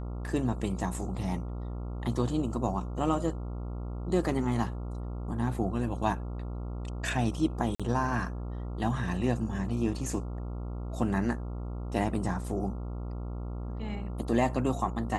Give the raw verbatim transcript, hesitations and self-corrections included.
ขึ้นมาเป็นจ่าฝูงแทนไอตัวที่หนึ่งก็บอกว่าแล้วเราจะเลือกกันยังไงล่ะหัวหน้าฝูงก็เลยบอกว่าใครที่ไปล่าแล้วหาเลือกมาได้เยอะที่สุดคนนั้นน่ะจะได้เป็นจ่าฝูง โอเค ไอตัวแรกก็ด้วยความมั่นใจ